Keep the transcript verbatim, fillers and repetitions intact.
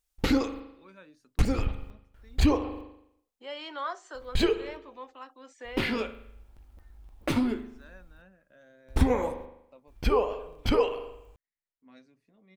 Oi, Raíssa, tudo bem? Quanto tempo? E aí, nossa, quanto tempo, vamos falar com você. Pois é, né? É, tava pensando, mas eu finalmente